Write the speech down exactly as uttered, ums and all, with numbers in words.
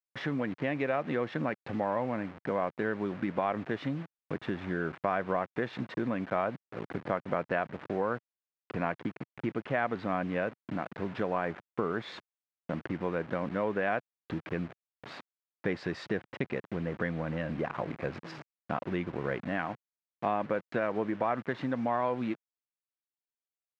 ocean, when you can get out in the ocean, like tomorrow when I go out there, we will be bottom fishing, which is your five rockfish and two lingcod. So we've talked about that before. Cannot keep, keep a cabezon yet, not until July first. Some people that don't know that, you can face a stiff ticket when they bring one in, yeah, because it's not legal right now. Uh, but uh, we'll be bottom fishing tomorrow. We